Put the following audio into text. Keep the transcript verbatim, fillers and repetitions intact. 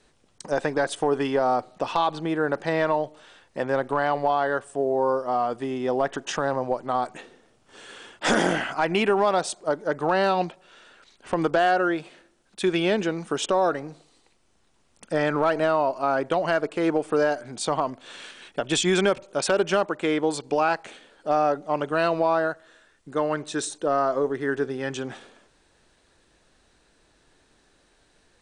I think that's for the, uh, the Hobbs meter in a panel, and then a ground wire for uh, the electric trim and whatnot. I need to run a, a ground from the battery to the engine for starting, and right now I don't have a cable for that, and so I'm, I'm just using a, a set of jumper cables, black uh, on the ground wire, going just uh, over here to the engine.